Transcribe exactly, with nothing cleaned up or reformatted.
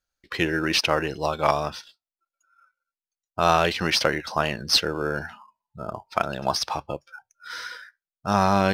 Computer, restart it, log off. Uh, you can restart your client and server. Oh, finally it wants to pop up. Uh,